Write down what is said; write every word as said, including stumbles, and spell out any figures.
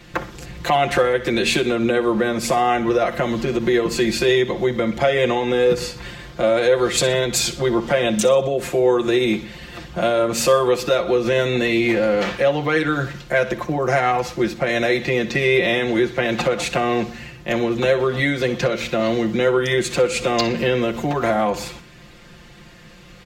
contract, and it shouldn't have never been signed without coming through the B O C C, but we've been paying on this uh, ever since. We were paying double for the uh, service that was in the uh, elevator at the courthouse. We was paying A T and T, and we was paying Touchstone, and was never using Touchstone. We've never used Touchstone in the courthouse.